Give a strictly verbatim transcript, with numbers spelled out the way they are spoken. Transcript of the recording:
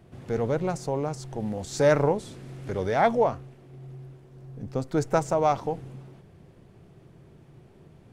pero ver las olas como cerros, pero de agua. Entonces tú estás abajo